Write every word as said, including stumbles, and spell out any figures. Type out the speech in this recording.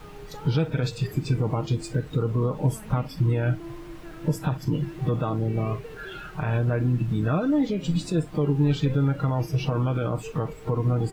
że treści chcecie zobaczyć, te, które były ostatnie, ostatnie dodane na, na LinkedIna. No i rzeczywiście jest to również jedyny kanał social media, na przykład w porównaniu z